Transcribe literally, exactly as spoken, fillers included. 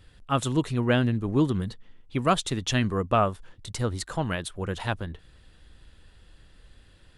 After looking around in bewilderment, he rushed to the chamber above to tell his comrades what had happened.